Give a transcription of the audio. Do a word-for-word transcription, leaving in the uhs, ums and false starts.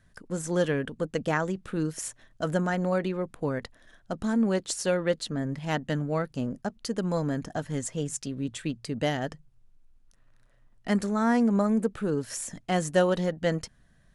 was littered with the galley proofs of the Minority Report upon which Sir Richmond had been working up to the moment of his hasty retreat to bed. And lying among the proofs, as though it had been